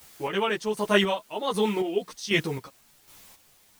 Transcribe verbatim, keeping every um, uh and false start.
我々調査隊はアマゾンの奥地へと向かう。